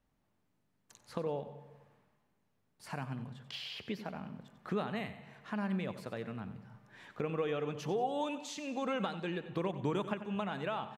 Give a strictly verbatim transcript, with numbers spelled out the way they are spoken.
서로 사랑하는 거죠. 깊이 사랑하는 거죠. 그 안에 하나님의 역사가 일어납니다. 그러므로 여러분, 좋은 친구를 만들도록 노력할 뿐만 아니라